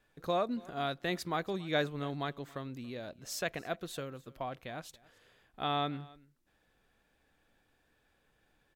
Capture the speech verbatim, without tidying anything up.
Club. Uh, thanks, Michael. You guys will know Michael from the uh, the second episode of the podcast. Um,